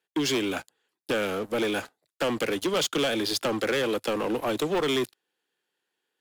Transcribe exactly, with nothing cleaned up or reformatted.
ysillä välillä Tampere-Jyväskylä, eli siis Tampereella. Tämä on ollut Aitovuoren